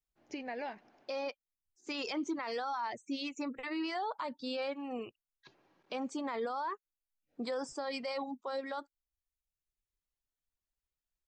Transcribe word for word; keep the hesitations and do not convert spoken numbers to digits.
Sinaloa. Eh, sí, en Sinaloa. Sí, siempre he vivido aquí en, en Sinaloa. Yo soy de un pueblo